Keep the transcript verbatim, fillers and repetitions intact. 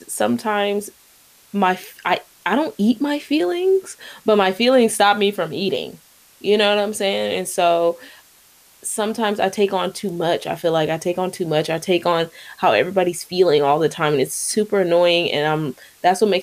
sometimes my I I don't eat my feelings, but my feelings stop me from eating. You know what I'm saying? And so sometimes I take on too much. I feel like I take on too much. I take on how everybody's feeling all the time, and it's super annoying. And I'm that's what makes